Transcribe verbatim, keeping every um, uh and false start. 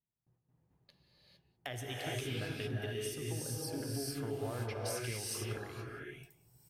As a cooking method, it is simple and suitable for large-scale cookery.